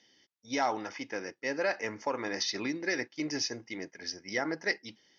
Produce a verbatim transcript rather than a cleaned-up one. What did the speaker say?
Hi ha una fita de pedra en forma de cilindre de quinze centímetres de diàmetre i